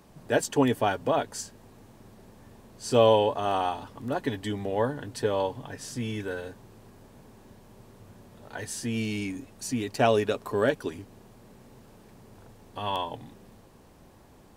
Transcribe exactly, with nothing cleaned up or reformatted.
that's twenty-five bucks. So uh, I'm not going to do more until I see the I see see it tallied up correctly. Um,